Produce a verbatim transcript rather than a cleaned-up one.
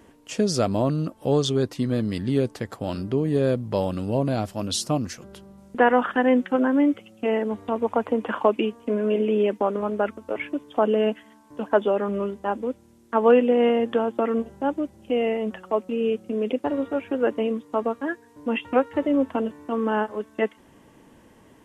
چه زمان عضو تیم ملی تکواندوی بانوان افغانستان شد؟ در آخرین تورنمنتی که مسابقات انتخابی تیم ملی بانوان برگزار شد سال دو هزار و نوزده بود. اوایل دو هزار و نوزده بود که انتخابی تیم ملی برگزار شد و در این مسابقه ما اشتراک کردیم و تانستم عضویت